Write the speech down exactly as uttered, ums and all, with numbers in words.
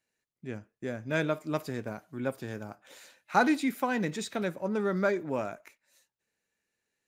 Yeah, yeah. No, love love to hear that. We love to hear that. How did you find it just kind of on the remote work?